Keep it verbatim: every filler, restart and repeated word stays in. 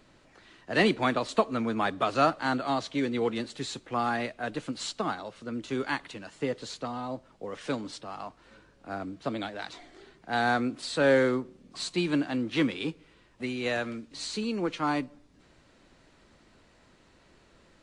At any point, I'll stop them with my buzzer and ask you in the audience to supply a different style for them to act in, a theatre style or a film style, um, something like that. Um, so, Stephen and Jimmy, the um, scene which I